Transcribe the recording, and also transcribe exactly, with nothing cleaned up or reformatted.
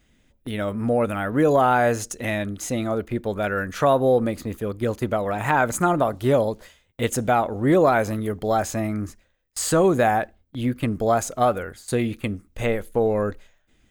you know, more than I realized, and seeing other people that are in trouble makes me feel guilty about what I have. It's not about guilt. It's about realizing your blessings so that you can bless others, so you can pay it forward.